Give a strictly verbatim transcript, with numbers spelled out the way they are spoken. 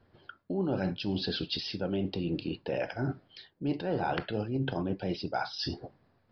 Uno raggiunse successivamente l'Inghilterra, mentre l'altro rientrò nei Paesi Bassi.